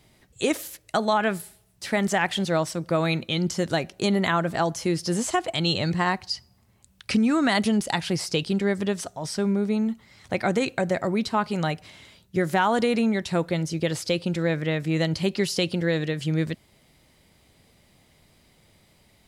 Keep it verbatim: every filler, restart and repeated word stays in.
If a lot of transactions are also going into like in and out of L twos, does this have any impact? Can you imagine actually staking derivatives also moving? Like, are they, are there, are we talking like you're validating your tokens, you get a staking derivative, you then take your staking derivative, you move it.